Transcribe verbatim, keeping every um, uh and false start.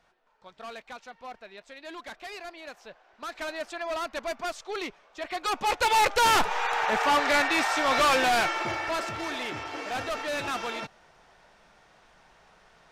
Controlla e calcia in porta, direzione De Luca, Kevin Ramirez, manca la direzione volante, poi Pasculli, cerca il gol, porta porta! E fa un grandissimo gol Pasculli, raddoppio del Napoli.